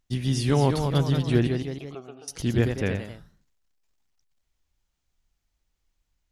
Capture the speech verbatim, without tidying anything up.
Division entre individualistes et communistes libertaires.